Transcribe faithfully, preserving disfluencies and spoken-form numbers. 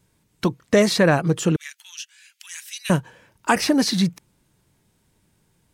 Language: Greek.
το τέσσερα με τους Ολυμπιακούς, που η Αθήνα άρχισε να συζητήσει